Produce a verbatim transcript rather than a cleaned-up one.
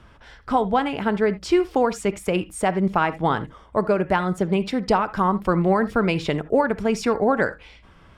Call one eight hundred two four six eight seven five one or go to balance of nature dot com for more information or to place your order.